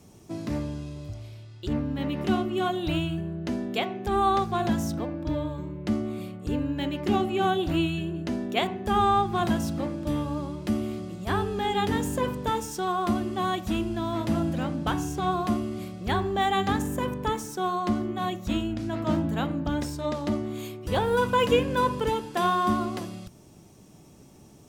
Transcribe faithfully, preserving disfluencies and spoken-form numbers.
Είμαι μικρό βιολί και το βάλα σκοπό. Είμαι μικρό βιολί και το βάλα σκοπό. Μια μέρα να σε φτάσω, να γίνω κοντραμπάσο. Μια μέρα να σε φτάσω, να γίνω κοντραμπάσο. Βιόλα θα γίνω πρώτα.